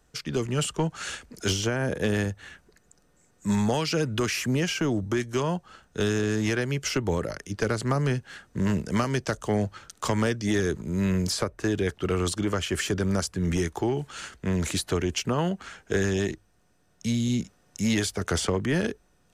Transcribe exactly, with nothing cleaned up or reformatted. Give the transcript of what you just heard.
Doszli do wniosku, że y, może dośmieszyłby go y, Jeremi Przybora. I teraz mamy, mm, mamy taką komedię, mm, satyrę, która rozgrywa się w siedemnastym wieku, mm, historyczną y, i, i jest taka sobie.